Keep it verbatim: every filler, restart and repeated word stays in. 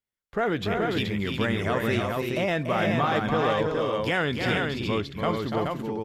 Prevagen, keeping your brain healthy, healthy and by MyPillow, guaranteed most comfortable.